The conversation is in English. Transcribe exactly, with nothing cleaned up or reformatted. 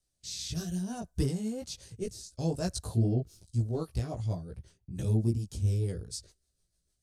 Shut up, bitch. It's, oh, that's cool. You worked out hard. Nobody cares.